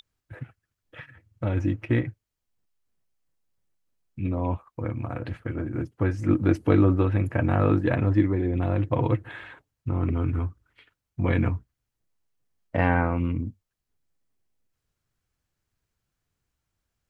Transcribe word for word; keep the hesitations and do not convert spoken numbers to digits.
Así que, no, fue madre, pero después, después los dos encanados ya no sirve de nada el favor. No, no, no. Bueno, am,